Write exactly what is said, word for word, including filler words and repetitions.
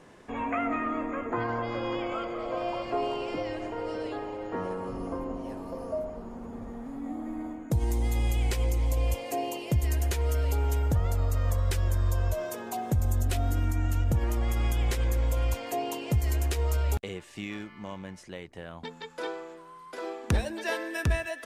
A few moments later.